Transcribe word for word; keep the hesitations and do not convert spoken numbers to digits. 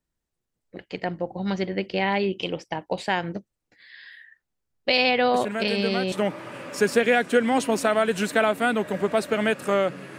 porque tampoco vamos a decir de que hay y que lo está acosando, C'est pero le vingtième de match, eh, donc c'est serré actuellement. Je pense que ça va aller jusqu'à la fin, donc on ne peut pas se permettre euh,